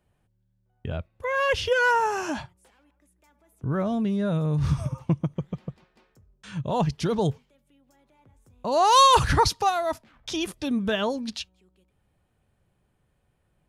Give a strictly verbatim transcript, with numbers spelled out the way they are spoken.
Yeah. Pressure! Romeo. Oh, dribble. Oh, crossbar off Kieftenbelge.